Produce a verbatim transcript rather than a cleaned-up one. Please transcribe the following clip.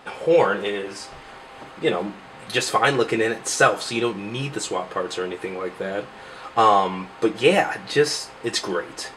horn is, you know, just fine looking in itself, so you don't need the swap parts or anything like that. Um, but yeah, just, it's great.